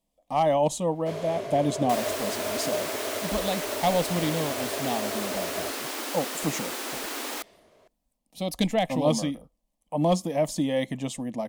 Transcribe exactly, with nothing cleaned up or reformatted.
I also read that. That is not explicitly said. But, like, how else would he know it was not open and broadcasting? Oh, for sure. So it's contractual unless murder. He, unless the F C A could just read, like,